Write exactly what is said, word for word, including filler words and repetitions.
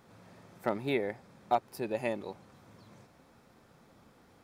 from here up to the handle.